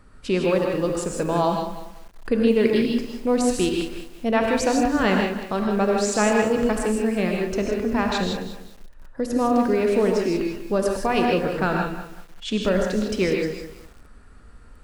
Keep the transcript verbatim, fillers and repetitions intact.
She avoided the looks of them all, could neither eat nor speak, and after some time, on her mother silently pressing her hand with tender compassion, her small degree of fortitude was quite overcome. She burst into tears.